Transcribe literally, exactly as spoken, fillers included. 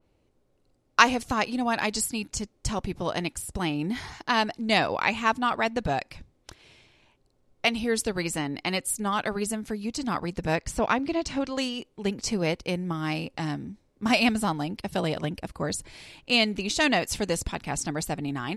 I have thought, you know what, I just need to tell people and explain. Um, no, I have not read the book. And here's the reason. And it's not a reason for you to not read the book. So I'm going to totally link to it in my um, my Amazon link, affiliate link, of course, in the show notes for this podcast number seventy-nine.